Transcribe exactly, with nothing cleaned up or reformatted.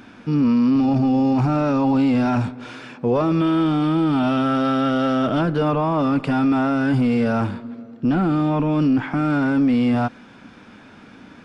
أمه هاوية وما أدراك ما هي نار حامية